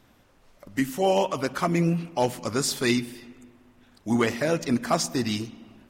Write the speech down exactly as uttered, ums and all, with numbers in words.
Before the coming of this faith, we were held in custody